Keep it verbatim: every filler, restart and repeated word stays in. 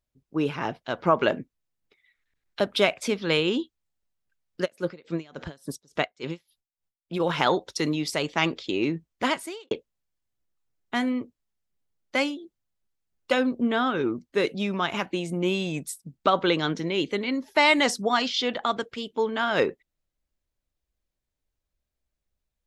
we have a problem. Objectively, let's look at it from the other person's perspective. If you're helped and you say thank you, that's it. And they don't know that you might have these needs bubbling underneath. And in fairness, why should other people know?